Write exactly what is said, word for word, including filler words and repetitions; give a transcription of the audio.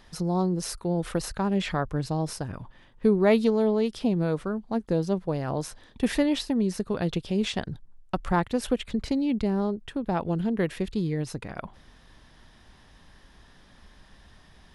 along the school for Scottish harpers also, who regularly came over, like those of Wales, to finish their musical education, a practice which continued down to about one hundred fifty years ago.